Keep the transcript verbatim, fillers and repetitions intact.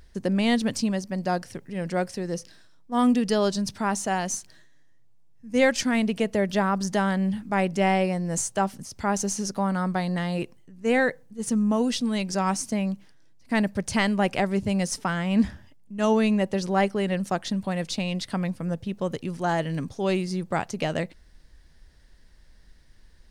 that the management team has been dug through, you know, drug through this long due diligence process. They're trying to get their jobs done by day, and this stuff, this process is going on by night. They're it's emotionally exhausting to kind of pretend like everything is fine, knowing that there's likely an inflection point of change coming from the people that you've led and employees you've brought together.